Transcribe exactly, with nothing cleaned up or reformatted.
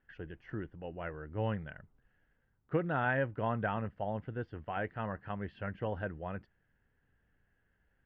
actually the truth about why we were going there. Couldn't I have gone down and fallen for this if Viacom or Comedy Central had wanted to?